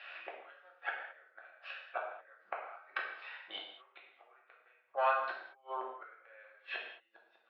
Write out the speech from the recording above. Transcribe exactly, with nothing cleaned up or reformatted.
Quando